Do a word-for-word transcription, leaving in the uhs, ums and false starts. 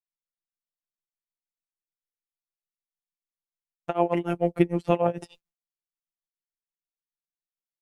لا والله ممكن يوصلوا عادي.